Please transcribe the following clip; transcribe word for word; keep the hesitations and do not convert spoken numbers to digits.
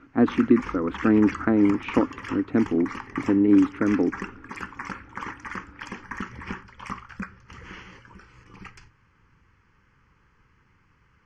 As she did so, a strange pain shot from her temples and her knees trembled.